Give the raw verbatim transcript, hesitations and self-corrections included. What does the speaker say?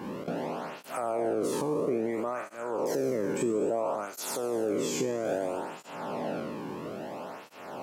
I was hoping you might know a thing or two about my surly share.